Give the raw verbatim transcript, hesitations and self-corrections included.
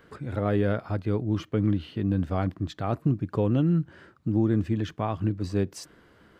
Reihe hat ja ursprünglich in den Vereinigten Staaten begonnen und wurde in viele Sprachen übersetzt.